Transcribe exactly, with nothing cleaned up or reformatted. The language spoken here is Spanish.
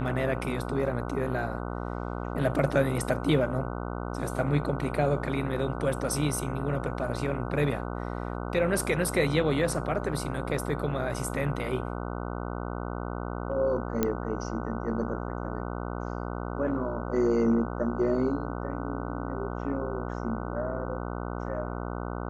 manera que yo estuviera metido en la, en la parte administrativa, ¿no? O sea, está muy complicado que alguien me dé un puesto así sin ninguna preparación previa. Pero no es que, no es que llevo yo esa parte, sino que estoy como asistente ahí. Ok, ok, sí, te entiendo perfectamente. Bueno, eh, también tengo un negocio similar, o sea,